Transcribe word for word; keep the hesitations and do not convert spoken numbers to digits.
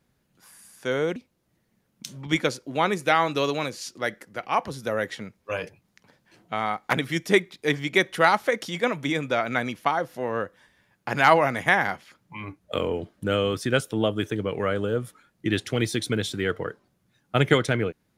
thirty, because one is down, the other one is like the opposite direction. Right. Uh, and if you take, if you get traffic, you're gonna be in the ninety-five for an hour and a half. Mm. Oh no! See, that's the lovely thing about where I live. It is twenty-six minutes to the airport. I don't care what time you leave.